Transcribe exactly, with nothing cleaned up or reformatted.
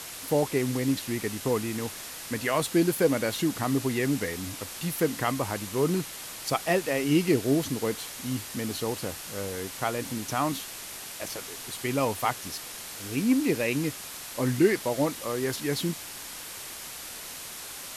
four-game winning streak er de på lige nu. Men de har også spillet fem af deres syv kampe på hjemmebane, og de fem kampe har de vundet, så alt er ikke rosenrødt i Minnesota. Uh, Karl Anthony Towns altså, spiller jo faktisk rimelig ringe og løber rundt, og jeg, jeg synes,